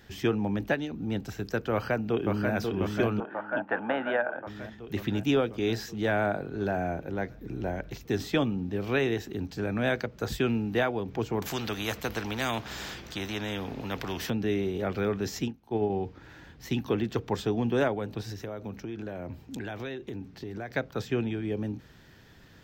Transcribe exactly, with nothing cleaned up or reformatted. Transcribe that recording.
solución momentánea, mientras se está trabajando en una solución intermedia, definitiva, que es ya la, la, la extensión de redes entre la nueva captación de agua en Pozo Profundo, que ya está terminado, que tiene una producción de alrededor de cinco litros por segundo de agua. Entonces se va a construir la, la red entre la captación y obviamente